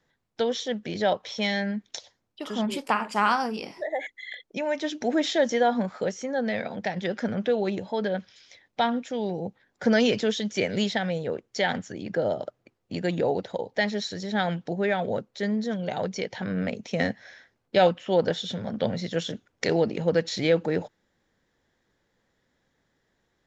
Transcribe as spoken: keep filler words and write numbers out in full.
都是比较偏，就可能是打杂而已。因为就是不会涉及到很核心的内容，感觉可能对我以后的帮助，可能也就是简历上面有这样子一个一个由头，但是实际上不会让我真正了解他们每天要做的是什么东西，就是给我的以后的职业规划。